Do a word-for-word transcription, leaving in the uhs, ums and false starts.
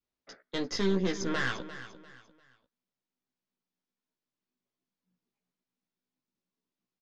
into his mouth.